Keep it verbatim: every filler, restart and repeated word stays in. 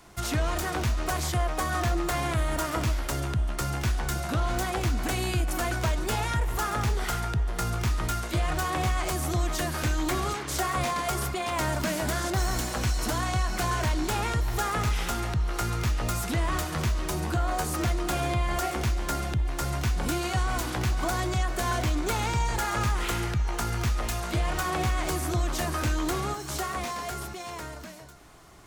Чорна Порше Панамера, голой бритвой по нервам, первая из лучших и лучшая из первых. Она твоя королева, взгляд, голос, манеры, ее планета Венера, первая из лучших и лучшая из первых.